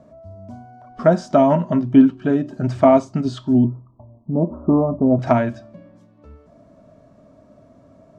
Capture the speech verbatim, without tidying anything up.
Press down on the build plate and fasten the screws. Make sure they are tight.